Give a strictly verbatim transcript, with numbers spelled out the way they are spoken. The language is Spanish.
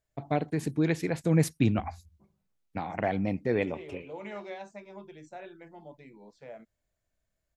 aparte, se pudiera decir hasta un spin-off, no, realmente de lo Sí, que, lo único que hacen es utilizar el mismo motivo, o sea,